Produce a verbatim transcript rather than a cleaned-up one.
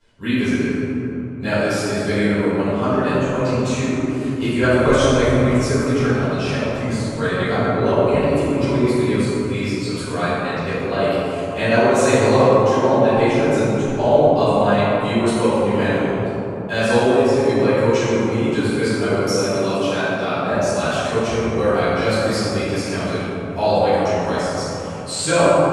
Revisited. Now this is video number one hundred twenty-two. If you have a question that can reconsider featuring on the channel, please write a comment below. And if you enjoy these videos, please subscribe and hit like. And I want to say hello to all my patrons and to all of my viewers, both new and old. As always, if you'd like coaching with me, just visit my website, love chat dot net slash coaching, where I've just recently discounted all of my coaching prices. So